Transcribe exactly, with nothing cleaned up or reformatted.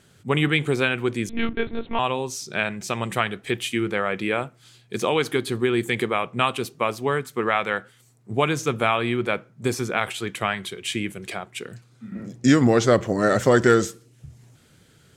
When you're being presented with these new business models and someone trying to pitch you their idea, it's always good to really think about not just buzzwords, but rather what is the value that this is actually trying to achieve and capture. Even more to that point, I feel like there's